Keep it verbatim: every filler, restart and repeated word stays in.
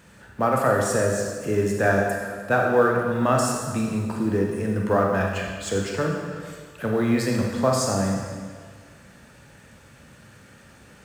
Modifier says is that that word must be included in the broad match search term, and we're using a plus sign